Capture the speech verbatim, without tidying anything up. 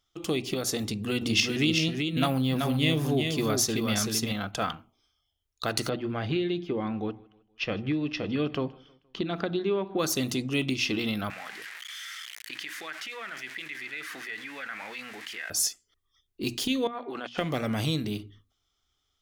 joto ikiwa sentigredi ishirini na unyevunyevu ukiwa asilimia hamsini na tano. Katika juma hili kiwango cha juu cha joto kinakadiriwa kuwa sentigredi ishirini na moja, ikifuatiwa na vipindi virefu vya jua na mawingu kiasi. Ikiwa una shamba la mahindi,